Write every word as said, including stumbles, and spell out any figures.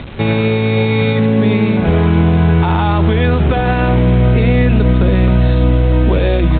me, I will bow in the place where you